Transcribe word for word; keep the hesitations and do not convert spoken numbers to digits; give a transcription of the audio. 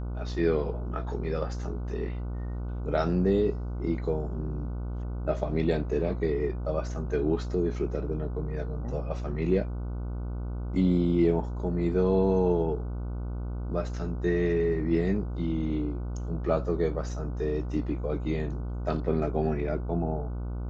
Ha sido una comida bastante grande y con la familia entera, que da bastante gusto disfrutar de una comida con toda la familia. Y hemos comido bastante bien y un plato que es bastante típico aquí en tanto en la comunidad como